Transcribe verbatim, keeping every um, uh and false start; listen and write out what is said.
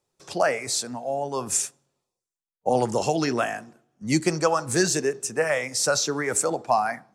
place in all of, all of the Holy Land. You can go and visit it today, Caesarea Philippi.